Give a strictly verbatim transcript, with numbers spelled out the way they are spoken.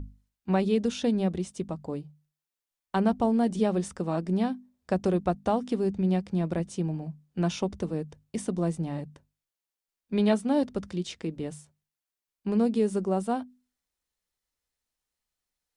Моей душе не обрести покой. Она полна дьявольского огня, который подталкивает меня к необратимому, нашептывает и соблазняет. Меня знают под кличкой Бес. Многие за глаза